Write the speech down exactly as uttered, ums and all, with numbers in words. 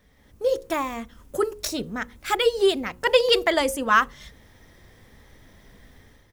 นี่แกคุณขิมอะถ้าได้ยินอะก็ได้ยินไปเลยสิวะ